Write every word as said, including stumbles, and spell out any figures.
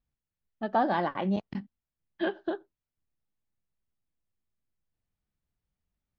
Tôi có gọi lại nha.